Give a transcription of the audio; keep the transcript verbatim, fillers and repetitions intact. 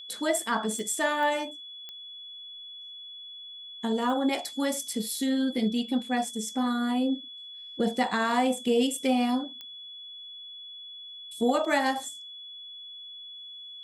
twist opposite side. Allowing that twist to soothe and decompress the spine. With the eyes gaze down. Four breaths.